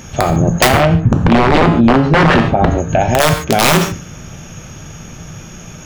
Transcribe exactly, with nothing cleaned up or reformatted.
form होता है, user user farm होता है, क्लास